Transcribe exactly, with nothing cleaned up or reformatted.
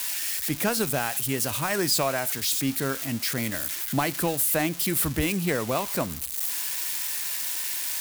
Because of that, he is a highly sought-after speaker and trainer. Michael, thank you for being here. Welcome.